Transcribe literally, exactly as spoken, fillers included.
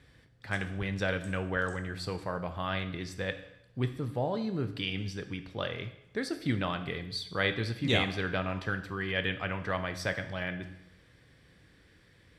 kind of wins out of nowhere when you're so far behind is that with the volume of games that we play, there's a few non-games, right? There's a few yeah. games that are done on turn three. I didn't. I don't draw my second land.